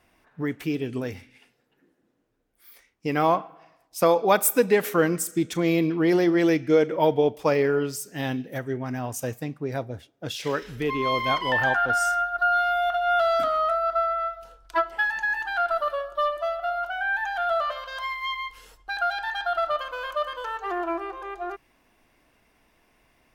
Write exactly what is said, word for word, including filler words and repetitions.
repeatedly. You know? So what's the difference between really, really good oboe players and everyone else? I think we have a, a short video that will help us.